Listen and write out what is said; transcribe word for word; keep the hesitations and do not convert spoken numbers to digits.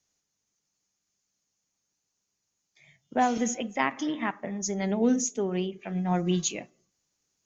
Well, this exactly happens in an old story from Norwegia.